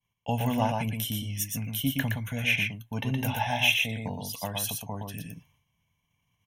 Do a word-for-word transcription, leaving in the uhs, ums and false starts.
Overlapping keys and key compression within the hash tables are supported.